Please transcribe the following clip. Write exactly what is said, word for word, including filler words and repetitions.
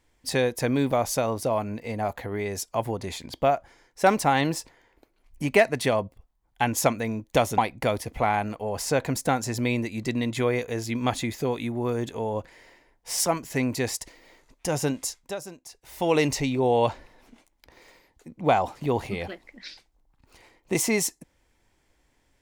to, to move ourselves on in our careers of auditions. But sometimes you get the job and something doesn't quite go to plan, or circumstances mean that you didn't enjoy it as much as you thought you would, or something just doesn't doesn't fall into your, well, you'll hear. This is